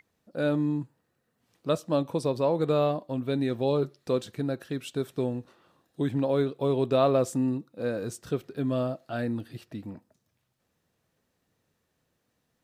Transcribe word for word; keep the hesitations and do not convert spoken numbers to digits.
Ähm, lasst mal einen Kuss aufs Auge da und wenn ihr wollt, Deutsche Kinderkrebsstiftung, ruhig einen Euro dalassen. Äh, es trifft immer einen richtigen.